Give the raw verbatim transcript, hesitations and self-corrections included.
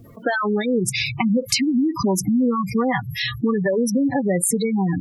Found lanes and hit two vehicles coming off ramp. One of those being a red sedan.